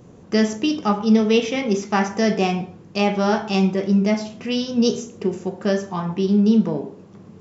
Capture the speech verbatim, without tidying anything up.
The speed of innovation is faster than ever and the industry needs to focus on being nimble